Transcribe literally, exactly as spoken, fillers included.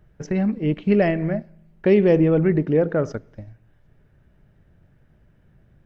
ऐसे ही हम एक ही लाइन में कई वेरिएबल भी डिक्लेयर कर सकते हैं।